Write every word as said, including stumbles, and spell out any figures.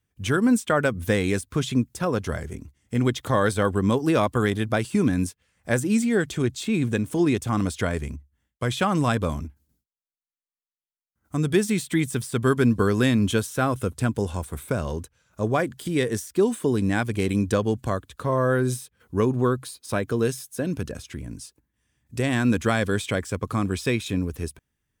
German startup Vay is pushing teledriving, in which cars are remotely operated by humans, as easier to achieve than fully autonomous driving. By Sean Leibone. On the busy streets of suburban Berlin just south of Tempelhofer Feld, a white Kia is skillfully navigating double-parked cars, roadworks, cyclists, and pedestrians. Dan, the driver, strikes up a conversation with his